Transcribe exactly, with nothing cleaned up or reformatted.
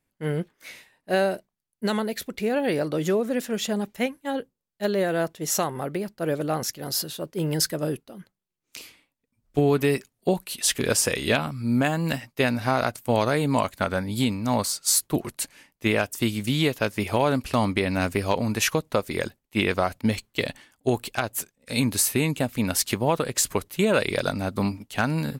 Mm. Eh, när man exporterar el då, gör vi det för att tjäna pengar eller är det att vi samarbetar över landsgränser så att ingen ska vara utan? Både och skulle jag säga, men den här att vara i marknaden gynnar oss stort. Det är att vi vet att vi har en plan B när vi har underskott av el, det är värt mycket. Och att industrin kan finnas kvar och exportera elen när de kan